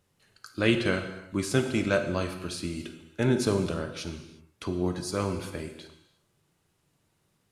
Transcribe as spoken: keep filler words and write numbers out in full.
Later, we simply let life proceed, in its own direction, toward its own fate.